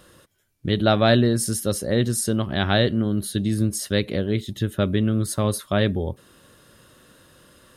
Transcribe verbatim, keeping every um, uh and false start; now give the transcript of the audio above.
Mittlerweile ist es das älteste noch erhaltene und zu diesem Zweck errichtete Verbindungshaus Freiburg.